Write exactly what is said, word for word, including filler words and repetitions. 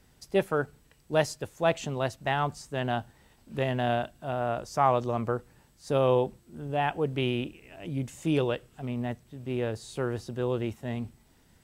stiffer, less deflection, less bounce than a, than a, a solid lumber. So that would be, you'd feel it. I mean, that would be a serviceability thing.